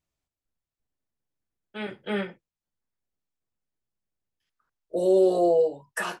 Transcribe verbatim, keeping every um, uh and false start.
うんうん。おお、が